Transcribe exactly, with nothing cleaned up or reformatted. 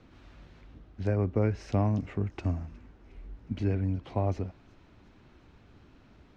They were both silent for a time, observing the plaza.